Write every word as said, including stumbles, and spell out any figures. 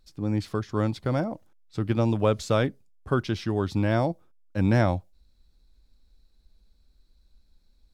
when these first runs come out. So get on the website, purchase yours now, and now